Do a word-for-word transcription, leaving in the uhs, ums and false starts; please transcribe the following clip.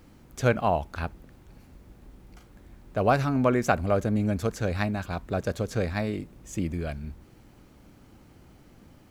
เชิญออกครับแต่ว่าทางบริษัทของเราจะมีเงินชดเชยให้นะครับเราจะชดเชยให้สี่เดือน